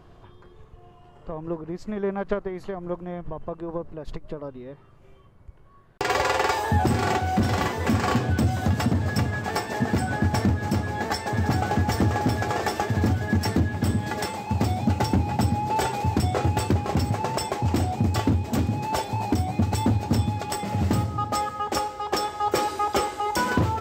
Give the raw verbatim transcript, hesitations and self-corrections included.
तो हम लोग रिस्क नहीं लेना चाहते, इसलिए हम लोग ने पापा के ऊपर प्लास्टिक चढ़ा दिया है।